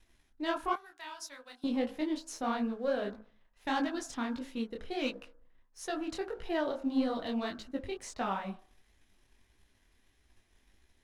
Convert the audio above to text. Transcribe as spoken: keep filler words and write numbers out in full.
Now Farmer Bowser, when he had finished sawing the wood, found it was time to feed the pig. So he took a pail of meal and went to the pigsty.